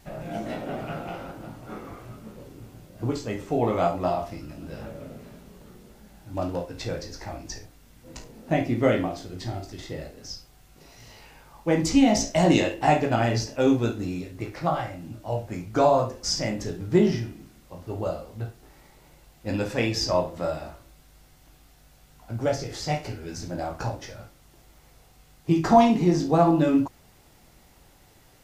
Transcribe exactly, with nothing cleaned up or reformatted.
At which they fall around laughing and uh, wonder what the church is coming to. Thank you very much for the chance to share this. When T S Eliot agonized over the decline of the God-centered vision of the world in the face of uh, aggressive secularism in our culture, he coined his well-known